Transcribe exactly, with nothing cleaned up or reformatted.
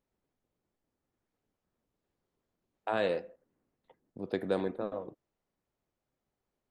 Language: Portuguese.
Ah, é. Vou ter que dar muita aula.